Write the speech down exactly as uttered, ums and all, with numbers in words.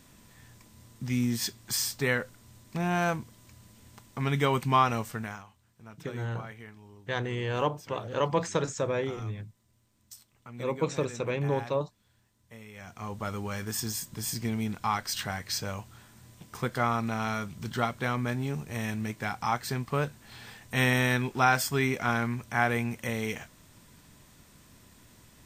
these stair... Um, I'm going to go with mono for now, and I'll tell you تمام why here in a little bit. يعني يا رب Sorry يا about رب that. اكسر السبعين Um, يعني I'm يا going to رب go اكسر ahead and السبعين add نقطة. a... Uh, oh, by the way, this is this is going to be an aux track, so click on uh, the drop-down menu and make that aux input. And lastly, I'm adding a